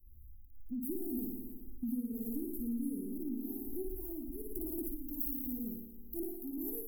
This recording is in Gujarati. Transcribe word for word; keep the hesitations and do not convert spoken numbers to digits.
યુવરાજે છંદી ઉંમરમાં ઉતાવળી ત્રણ છક્કા ફટકાર્યા અને અમારી